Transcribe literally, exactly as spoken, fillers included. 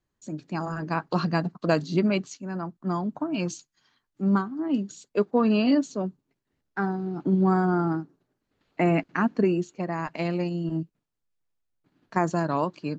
assim, que tenha larga, largado a faculdade de medicina, não, não conheço. Mas eu conheço ah, uma é, atriz que era Ellen Kazaroff,